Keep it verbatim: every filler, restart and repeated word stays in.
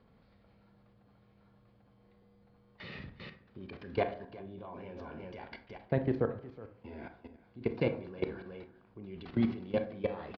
You can forget, forget, need all hands on deck, deck. Thank you, sir. Thank you, sir. Yeah, yeah. You can thank me later, later, when you're debriefing the F B I.